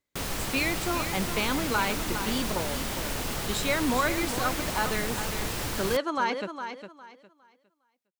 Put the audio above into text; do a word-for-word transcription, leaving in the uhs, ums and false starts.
spiritual and family life to be bold, to share more of yourself with others, to live a life of